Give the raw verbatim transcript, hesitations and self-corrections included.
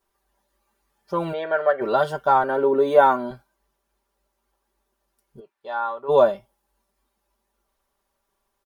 ช่วงนี้มันวันหยุดราชการนะรู้หรือยังหยุดยาวด้วย